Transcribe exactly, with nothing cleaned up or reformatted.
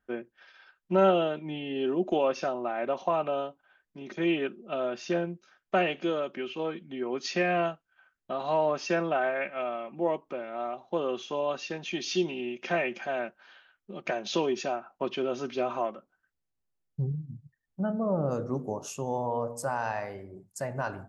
对。那你如果想来的话呢，你可以呃先办一个，比如说旅游签啊，然后先来呃墨尔本啊，或者说先去悉尼看一看，呃感受一下，我觉得是比较好的。嗯，那么如果说在在那里